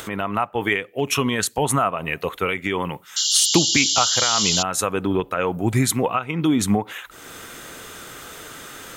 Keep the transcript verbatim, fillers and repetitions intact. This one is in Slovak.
mi nám napovie, o čom je spoznávanie tohto regiónu. Stupy a chrámy nás zavedú do tajov buddhizmu a hinduizmu.